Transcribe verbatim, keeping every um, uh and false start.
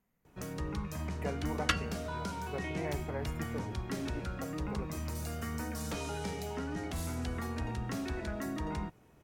Gallura Tempio, la prima in prestito e quindi la piccola